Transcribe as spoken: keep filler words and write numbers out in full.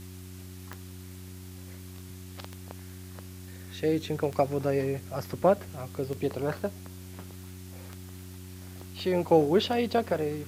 Și aici încă un capodai astupat, am căzut pietrele astea. Și încă o ușă aici care e